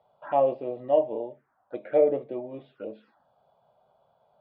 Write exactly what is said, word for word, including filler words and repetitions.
Hauser's novel "The Code of the Woosters".